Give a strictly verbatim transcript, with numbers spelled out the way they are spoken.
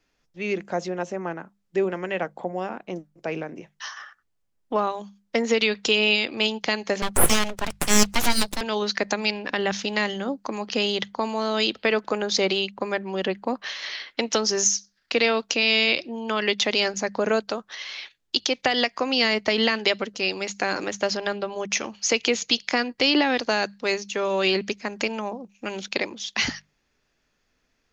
vivir casi una semana de una manera cómoda en Tailandia. Wow, en serio que me encanta esa opción porque pues, es lo que uno busca también a la final, ¿no? Como que ir cómodo y pero conocer y comer muy rico. Entonces, creo que no lo echaría en saco roto. ¿Y qué tal la comida de Tailandia? Porque me está, me está sonando mucho. Sé que es picante y la verdad, pues yo y el picante no, no nos queremos.